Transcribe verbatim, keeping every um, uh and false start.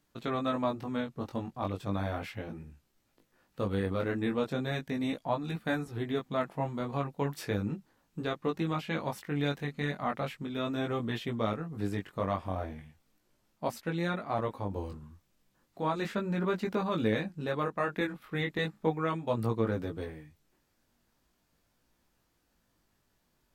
প্রচারণার মাধ্যমে প্রথম আলোচনায় আসেন। তবে এবারের নির্বাচনে তিনি অনলিফ্যান্স ভিডিও প্ল্যাটফর্ম ব্যবহার করছেন, যা প্রতি মাসে অস্ট্রেলিয়া থেকে আটাশ মিলিয়নেরও বেশি বার ভিজিট করা হয়। অস্ট্রেলিয়ার আরও খবর, কোয়ালিশন নির্বাচিত হলে লেবার পার্টির ফ্রি টেক প্রোগ্রাম বন্ধ করে দেবে।